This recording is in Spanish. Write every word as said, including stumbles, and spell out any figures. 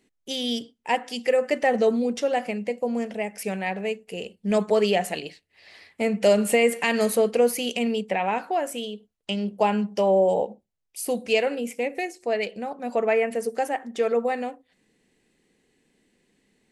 Y aquí creo que tardó mucho la gente como en reaccionar de que no podía salir. Entonces, a nosotros sí, en mi trabajo, así, en cuanto supieron mis jefes, fue de, no, mejor váyanse a su casa. Yo lo bueno.